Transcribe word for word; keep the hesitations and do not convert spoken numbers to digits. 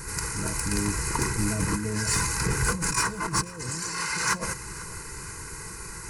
Lovely, lovely.